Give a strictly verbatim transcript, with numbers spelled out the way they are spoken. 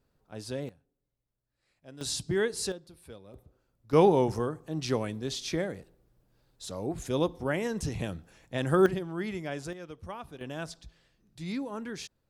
Isaiah. And the Spirit said to Philip, go over and join this chariot. So Philip ran to him and heard him reading Isaiah the prophet and asked, do you understand